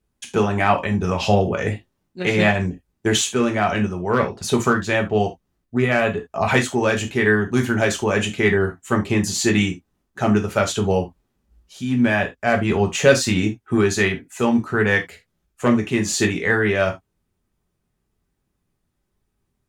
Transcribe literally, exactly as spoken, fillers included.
spilling out into the hallway mm-hmm. and they're spilling out into the world. So for example, we had a high school educator, Lutheran high school educator from Kansas City come to the festival. He met Abby Olcese, who is a film critic from the Kansas City area.